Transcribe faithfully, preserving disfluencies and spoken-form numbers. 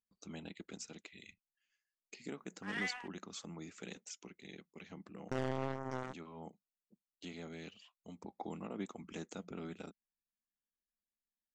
También hay que pensar que, que creo que también los públicos son muy diferentes, porque, por ejemplo, yo llegué a ver un poco, no la vi completa, pero vi la